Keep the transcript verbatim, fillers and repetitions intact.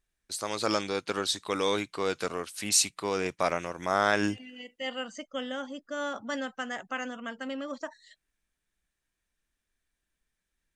Estamos hablando de terror psicológico, de terror físico, de paranormal. Eh, terror psicológico, bueno, pana- paranormal también me gusta.